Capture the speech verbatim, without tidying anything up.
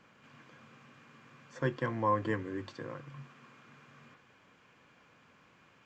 最近あんまゲームできてないな。